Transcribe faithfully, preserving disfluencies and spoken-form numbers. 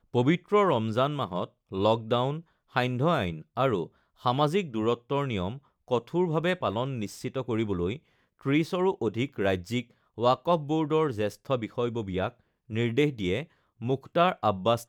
পবিত্ৰ ৰমজান মাহত লকডাউন, সান্ধ্য আইন আৰু সামাজিক দূৰত্বৰ নিয়ম কঠোৰভাৱে পালন নিশ্চিত কৰিবলৈ ত্ৰিশৰো অধিক ৰাজ্যিক ৱাকফ বৰ্ডৰ জ্যেষ্ঠ বিষয়ববীয়াক নিৰ্দেশ দিয়ে মুখতাৰ আব্বাছ